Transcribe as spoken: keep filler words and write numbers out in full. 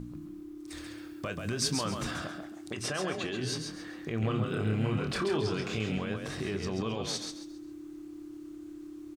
But, but this, this month, month it's sandwiches, and one of, the, and one of the tools that it came with is a little